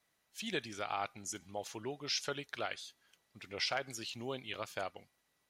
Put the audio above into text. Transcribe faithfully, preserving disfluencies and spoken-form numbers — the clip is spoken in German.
Viele dieser Arten sind morphologisch völlig gleich und unterscheiden sich nur in ihrer Färbung.